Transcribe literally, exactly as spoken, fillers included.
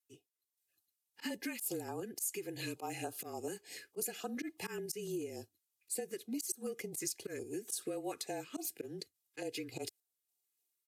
Her dress allowance, given her by her father, was a hundred pounds a year, so that Missus Wilkins's clothes were what her husband, urging her